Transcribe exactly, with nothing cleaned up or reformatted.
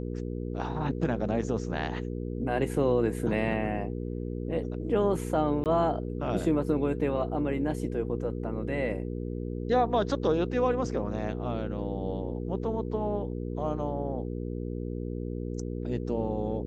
ああ、ってなんかなりそうですね。なりそうですね。え、りょうさんは、週末はい。のご予定はあまりなしということだったので、いや、まあちょっと予定はありますけどね。あの、もともと、あの、えっと、